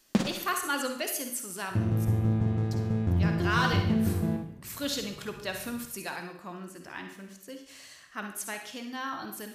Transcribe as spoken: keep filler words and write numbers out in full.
Ich fasse mal so ein bisschen zusammen. Ja, gerade frisch in den Club der fünfziger angekommen, sind einundfünfzig, haben zwei Kinder und sind